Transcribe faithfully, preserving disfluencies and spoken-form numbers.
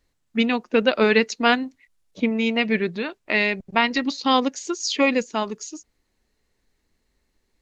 Bir noktada öğretmen kimliğine bürüdü. Eee, bence bu sağlıksız, şöyle sağlıksız